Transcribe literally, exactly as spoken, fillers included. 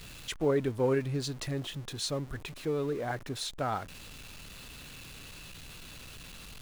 Each boy devoted his attention to some particularly active stock.